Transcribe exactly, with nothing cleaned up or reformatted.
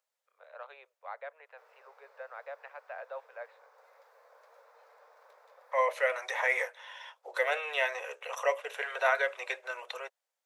رهيب، وعجبني تمثيله جدا، وعجبني حتى اداؤه في الاكشن. اه فعلا دي حقيقة، وكمان يعني الإخراج في الفيلم ده عجبني جدا، وطريقة